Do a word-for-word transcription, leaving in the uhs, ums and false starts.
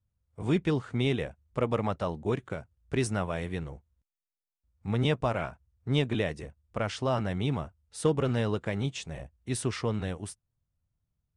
Выпил хмеля, пробормотал горько, признавая вину. Мне пора. Не глядя, прошла она мимо, собранная лаконичная и сушеная уст.